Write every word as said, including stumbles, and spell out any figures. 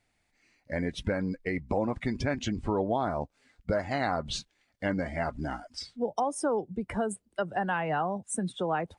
And it's been a bone of contention for a while, the haves and the have-nots. Well, also because of N I L, since July